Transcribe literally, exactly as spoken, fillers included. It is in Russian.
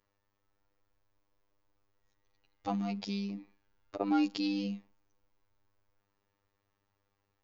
помоги помоги